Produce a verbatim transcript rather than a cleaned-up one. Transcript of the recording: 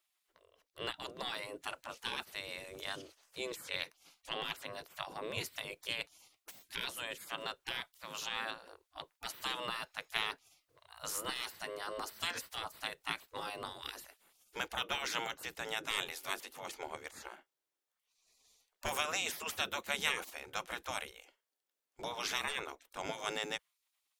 не одної інтерпретації, є інші тлумачення цього місця, які вказують, що не так вже от пасивне таке знесення насильства цей текст має на увазі. Ми продовжимо читання далі з двадцять восьмого вірша. Повели Ісуса до Каяфи, до преторії. Був уже ранок, тому вони не